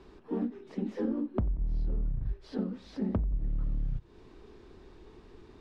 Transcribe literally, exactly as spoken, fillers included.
wanting to, so, so cynical.